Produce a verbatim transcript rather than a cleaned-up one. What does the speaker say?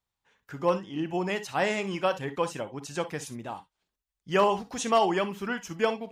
그건 일본의 자해행위가 될 것이라고 지적했습니다. 이어 후쿠시마 오염수를 주변국